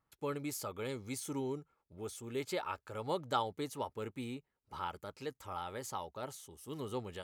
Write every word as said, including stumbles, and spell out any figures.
पण बी सगळें विसरून वसुलेचे आक्रमक दावपेंच वापरपी भारतांतले थळावे सावकार सोंसूं नजो म्हज्यान.